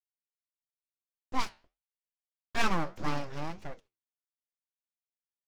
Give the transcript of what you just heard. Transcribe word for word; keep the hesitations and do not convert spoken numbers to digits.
I don't blame him for